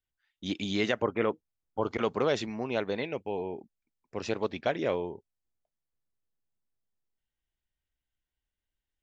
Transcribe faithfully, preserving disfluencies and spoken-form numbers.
¿Y, y ella por qué lo, por qué lo prueba? ¿Es inmune al veneno por, por ser boticaria o...?